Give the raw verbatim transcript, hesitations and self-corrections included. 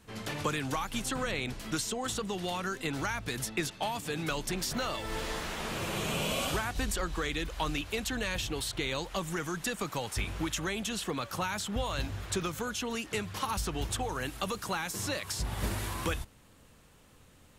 But in rocky terrain, the source of the water in rapids is often melting snow. Rapids are graded on the International Scale of River Difficulty, which ranges from a Class one to the virtually impossible torrent of a Class six. But